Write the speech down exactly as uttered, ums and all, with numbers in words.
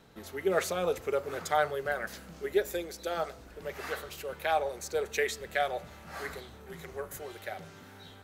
So we get our silage put up in a timely manner. We get things done that make a difference to our cattle. Instead of chasing the cattle, we can we can work for the cattle.